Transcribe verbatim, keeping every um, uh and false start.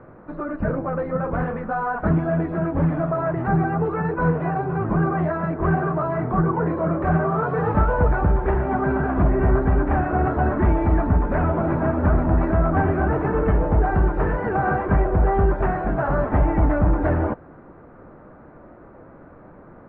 ചെറുപടയുടെ വരവിത തകിലടിച്ചൊരു മുകില പാടി നഗര മുകളിൽ മൺകിടന്നു കുഴവയായി കുഴലുമായി കൊടുമുടി കൊടുക്കണം